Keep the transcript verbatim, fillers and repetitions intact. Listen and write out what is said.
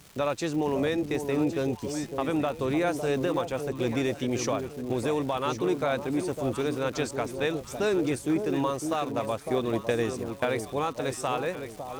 Dar acest monument este încă închis. Avem datoria să redăm această clădire Timișoare. Muzeul Banatului, care ar trebui să funcționeze în acest castel, stă înghesuit în mansarda bastionului Terezia, iar exponatele sale